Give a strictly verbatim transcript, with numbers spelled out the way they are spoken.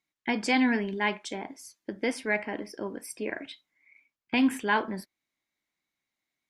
I generally like jazz, but this record is oversteered. Thanks loudness